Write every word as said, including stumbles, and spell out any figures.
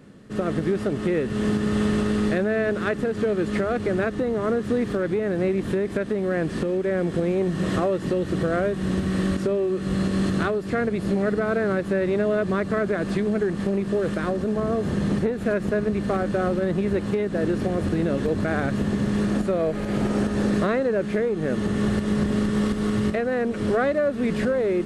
So because he was some kid. And then I test drove his truck, and that thing, honestly, for being an eighty-six, that thing ran so damn clean. I was so surprised. So I was trying to be smart about it, and I said, you know what, my car's got two hundred twenty-four thousand miles. His has seventy-five thousand, and he's a kid that just wants to, you know, go fast. So I ended up trading him. And then right as we trade,